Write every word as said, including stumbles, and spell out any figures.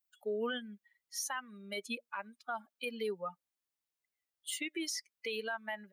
skolen sammen med de andre elever. Typisk deler man